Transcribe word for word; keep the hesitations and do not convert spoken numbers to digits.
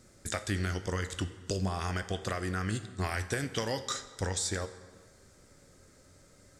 charitatívneho projektu Pomáhame potravinami. No a aj tento rok prosia